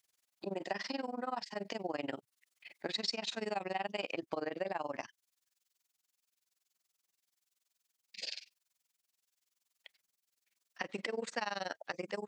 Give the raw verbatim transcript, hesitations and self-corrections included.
y me traje uno bastante bueno. No sé si has oído hablar de El poder de la hora. ¿A ti te gusta, a ti te gusta